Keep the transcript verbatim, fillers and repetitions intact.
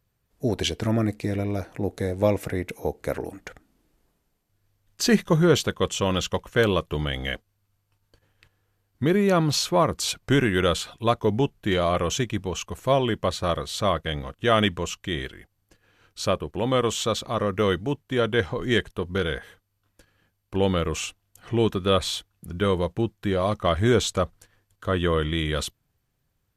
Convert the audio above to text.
Uutiset romanikielellä lukee Walfrid Åkerlund. Tsihko hyöstäkot sonesko kvellatumenge. Miriam Schwartz pyrjydas lako buttia aro sikiposko fallipasar saakengot jaanipos kiiri. Satu plomerossas aro doi buttia deho iekto bereh. Plomerus hluutadas dova buttia aka hyöstä kajoi liias